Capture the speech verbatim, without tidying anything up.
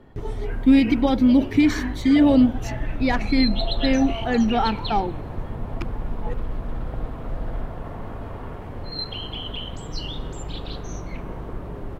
Dwi wedi bod yn lwcus tu hwnt i allu byw yn fy ardal.